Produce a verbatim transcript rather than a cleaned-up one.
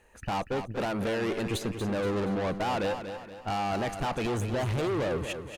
topic, but I'm very interested to know a little more about it. Uh, next topic is the Halo show.